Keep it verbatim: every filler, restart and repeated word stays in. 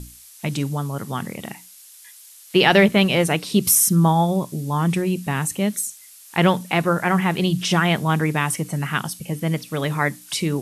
I do one load of laundry a day. The other thing is I keep small laundry baskets. I don't ever, I don't have any giant laundry baskets in the house because then it's really hard to